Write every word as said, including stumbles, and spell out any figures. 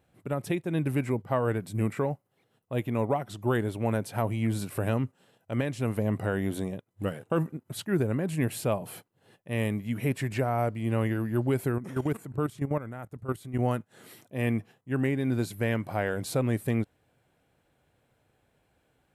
But now take that individual power at its neutral. Like, you know, Rock's great as one, that's how he uses it for him. Imagine a vampire using it. Right. Or screw that. Imagine yourself and you hate your job, you know, you're you're with or you're with the person you want or not the person you want, and you're made into this vampire, and suddenly things